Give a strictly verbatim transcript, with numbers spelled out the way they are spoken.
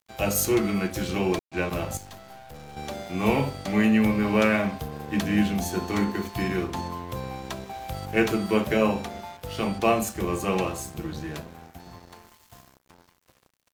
особенно тяжелым для нас. Но мы не унываем и движемся только вперед. Этот бокал шампанского за вас, друзья.